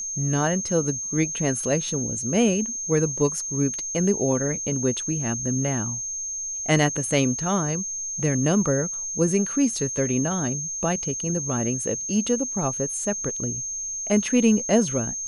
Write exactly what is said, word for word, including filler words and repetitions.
Not until the Greek translation was made were the books grouped in the order in which we have them now, and at the same time, their number was increased to thirty-nine by taking the writings of each of the prophets separately and treating Ezra